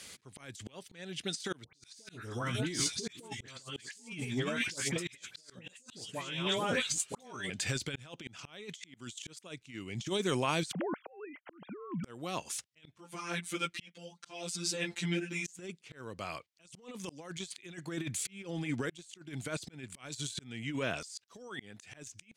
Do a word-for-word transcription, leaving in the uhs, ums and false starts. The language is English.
provides wealth management services centered around you. Orient has been helping high achievers just like you enjoy their lives, their wealth, and provide for the people, causes, and communities they care about. As one of the largest integrated fee-only registered investment advisors in the U S, Corient has deep